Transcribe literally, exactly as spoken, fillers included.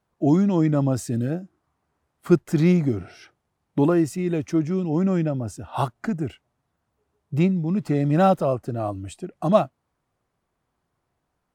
oyun oynamasını fıtri görür. Dolayısıyla çocuğun oyun oynaması hakkıdır. Din bunu teminat altına almıştır. Ama